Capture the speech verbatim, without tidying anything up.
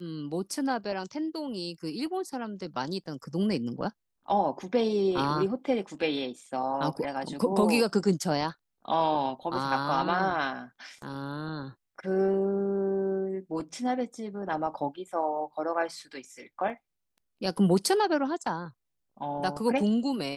음, 모츠나베랑 텐동이 그 일본 사람들 많이 있던 그 동네 있는 거야? 어, 구베이, 우리 아, 호텔이 구베이에 아, 있어. 거, 거, 거기가 그래가지고, 그 근처야? 어, 거기서 갖고 아, 아마, 아, 그, 모츠나베 집은 아마 거기서 걸어갈 수도 있을걸? 야, 그럼 모츠나베로 하자. 나 어, 그거 그래? 궁금해.